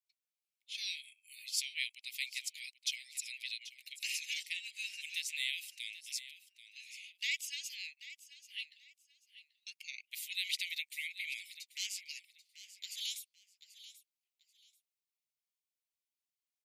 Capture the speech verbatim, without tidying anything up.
Sorry, aber da fängt jetzt gerade Charles an, wieder Talk zu sagen. Und das nervt dann, das nervt dann. Nein, so sein, nein, so sein. Okay. Bevor der mich dann wieder grumpy macht. Also gut. Also los.